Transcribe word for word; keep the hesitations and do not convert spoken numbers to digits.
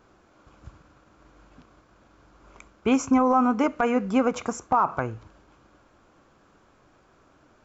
песня улан удэ поет девочка с папой